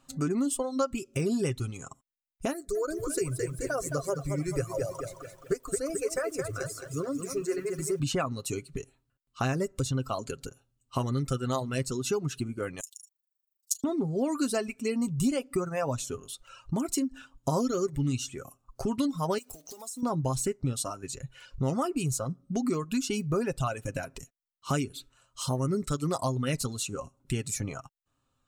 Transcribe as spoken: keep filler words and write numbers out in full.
bölümün sonunda bir elle dönüyor. Yani duvarın kuzeyinde biraz daha büyülü bir hava var. Ve kuzeye geçer geçmez John'un düşünceleri bize bir şey anlatıyor gibi. Hayalet başını kaldırdı. Havanın tadını almaya çalışıyormuş gibi görünüyor. Onun Vorg özelliklerini direkt görmeye başlıyoruz. Martin ağır ağır bunu işliyor. Kurdun havayı koklamasından bahsetmiyor sadece. Normal bir insan bu gördüğü şeyi böyle tarif ederdi. Hayır, havanın tadını almaya çalışıyor diye düşünüyor.